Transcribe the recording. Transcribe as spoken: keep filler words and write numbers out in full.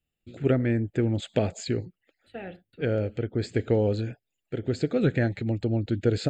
sicuramente uno spazio certo. eh, per queste cose, per queste cose che è anche molto molto interessante.